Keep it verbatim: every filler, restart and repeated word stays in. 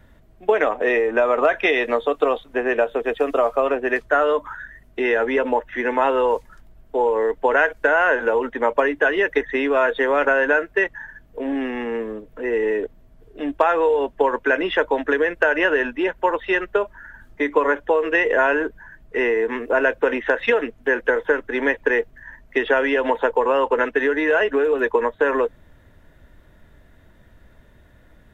Bueno, eh, la verdad que nosotros desde la Asociación Trabajadores del Estado eh, habíamos firmado por, por acta la última paritaria que se iba a llevar adelante un, eh, un pago por planilla complementaria del diez por ciento que corresponde al, eh, a la actualización del tercer trimestre que ya habíamos acordado con anterioridad y luego de conocerlo